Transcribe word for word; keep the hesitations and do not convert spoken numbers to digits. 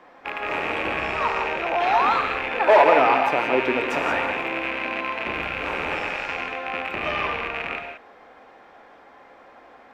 Oh, look at that, holding a tie.